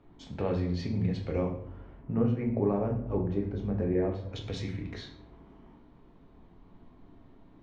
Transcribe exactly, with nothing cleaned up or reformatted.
Les insígnies, però, no es vinculaven a objectes materials específics.